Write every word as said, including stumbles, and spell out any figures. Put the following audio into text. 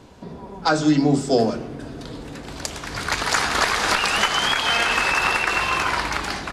as we move forward.